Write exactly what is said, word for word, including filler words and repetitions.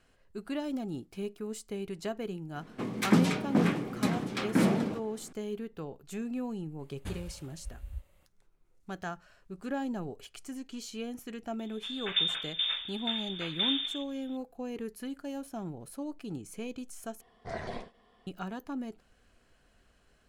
ウクライナに提供しているジャベリンがアメリカ軍に代わって戦闘していると従業員を激励しました。また、ウクライナを引き続き支援するための費用として日本円でよんちょうえんを超える追加予算を早期に成立させ改め